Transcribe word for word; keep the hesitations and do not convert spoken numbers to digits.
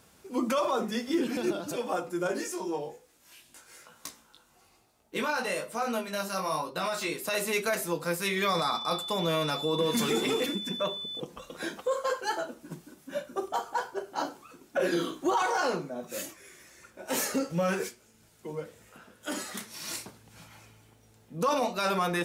もう我慢できる。ちょっと待って、何その。今までファンの皆様を騙し、再生回数を稼ぐような悪党のような行動を取り入れて笑うんだって。お前、ごめん。どうも、ガルマンです。